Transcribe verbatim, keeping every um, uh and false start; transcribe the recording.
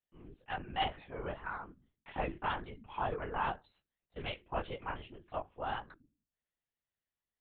and Meg Hurahan co-founded Pyro Labs to make project management software.